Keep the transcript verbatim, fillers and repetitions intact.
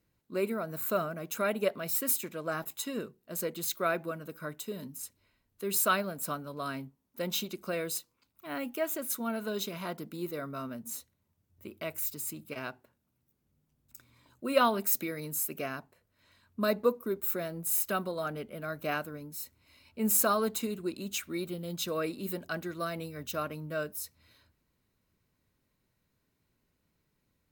Later on the phone, I try to get my sister to laugh too, as I describe one of the cartoons. There's silence on the line. Then she declares, I guess it's one of those you had to be there moments. The ecstasy gap. We all experience the gap. My book group friends stumble on it in our gatherings. In solitude, we each read and enjoy, even underlining or jotting notes.